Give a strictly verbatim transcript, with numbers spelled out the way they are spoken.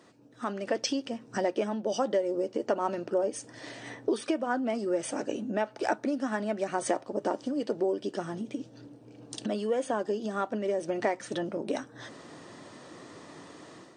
हमने कहा ठीक है, हालांकि हम बहुत डरे हुए थे तमाम एम्प्लॉयज। उसके बाद मैं यूएस आ गई। मैं अपनी कहानी अब यहाँ से आपको बताती हूँ, ये तो बोल की कहानी थी। मैं यूएस आ गई, यहाँ पर मेरे हस्बैंड का एक्सीडेंट हो गया।